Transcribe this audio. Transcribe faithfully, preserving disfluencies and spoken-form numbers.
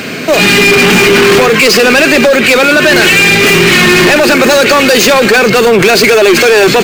Porque se lo merece, porque vale la pena. Hemos empezado con The Joker, todo un clásico de la historia del pop